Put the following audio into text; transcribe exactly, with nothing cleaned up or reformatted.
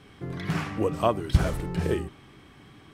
what others have to pay.